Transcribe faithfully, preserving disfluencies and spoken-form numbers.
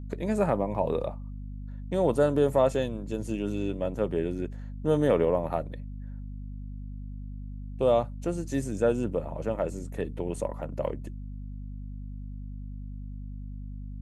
应该是还蛮好的啦。因为我在那边发现一件事，就是蛮特别，就是那边没有流浪汉呢、欸。对啊，就是即使在日本，好像还是可以多少看到一点。